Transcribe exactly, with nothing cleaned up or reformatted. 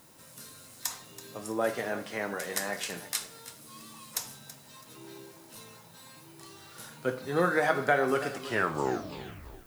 of the Leica M camera in action. But in order to have a better look at the camera,